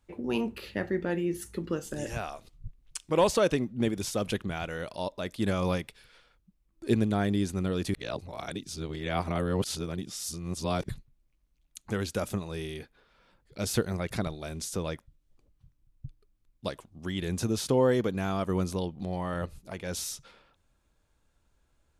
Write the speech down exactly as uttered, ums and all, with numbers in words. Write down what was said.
wink, everybody's complicit. Yeah. But also I think maybe the subject matter, like, you know, like in the nineties and then the early two thousands, like there was definitely a certain like kind of lens to like like read into the story, but now everyone's a little more, I guess,